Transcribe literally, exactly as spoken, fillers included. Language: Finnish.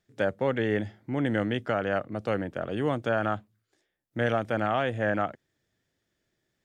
Podiin. Mun nimi on Mikael ja mä toimin täällä juontajana. Meillä on tänään aiheena